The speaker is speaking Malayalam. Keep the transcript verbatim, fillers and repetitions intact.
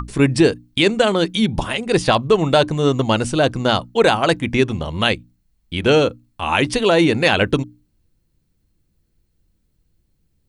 ഫ്രിഡ്ജ് എന്താണ് ഈ ഭയങ്കര ശബ്ദമുണ്ടാക്കുന്നതെന്ന് മനസ്സിലാക്കുന്ന ഒരാളെ കിട്ടിയത് നന്നായി. ഇത് ആഴ്ചകളായി എന്നെ അലട്ടുന്നു.